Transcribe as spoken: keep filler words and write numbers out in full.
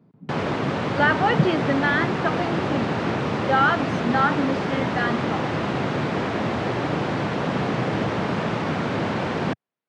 Laborde is the man talking to dogs, not Mister Bancroft.